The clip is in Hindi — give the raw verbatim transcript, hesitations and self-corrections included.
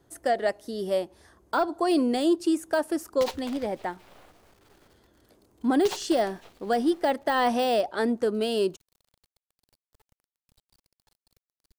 कर रखी है, अब कोई नई चीज का फिर स्कोप नहीं रहता। मनुष्य वही करता है अंत में